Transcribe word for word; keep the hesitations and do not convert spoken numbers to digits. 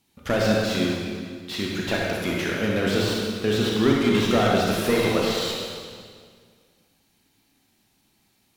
present to to protect the future. I mean, there's this there's this group you describe as the fatalists.